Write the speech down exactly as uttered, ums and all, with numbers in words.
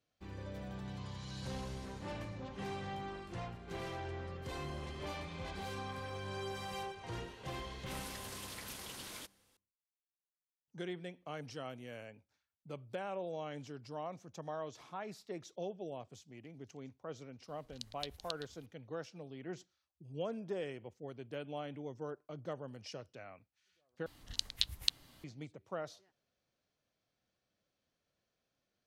Good evening, I'm John Yang. The battle lines are drawn for tomorrow's high-stakes Oval Office meeting between President Trump and bipartisan congressional leaders one day before the deadline to avert a government shutdown. Please meet the press.